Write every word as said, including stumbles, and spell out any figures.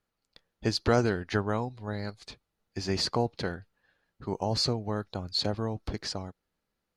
His brother Jerome Ranft is a sculptor who also worked on several Pixar projects.